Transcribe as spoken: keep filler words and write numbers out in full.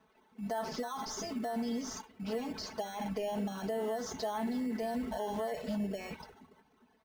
The Flopsy Bunnies dreamt that their mother was turning them over in bed.